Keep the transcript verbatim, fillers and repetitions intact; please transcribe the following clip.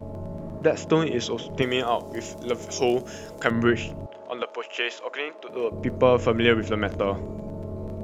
That stone is also teaming up with the whole Cambridge on the purchase, according to the people familiar with the matter.